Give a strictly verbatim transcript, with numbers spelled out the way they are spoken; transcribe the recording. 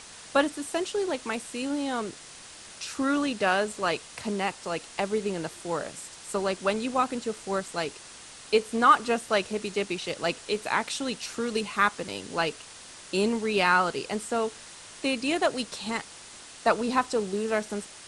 But it's essentially like mycelium truly does like connect like everything in the forest. So like when you walk into a forest, like it's not just like hippy dippy shit. Like it's actually truly happening like in reality. And so the idea that we can't, that we have to lose our sense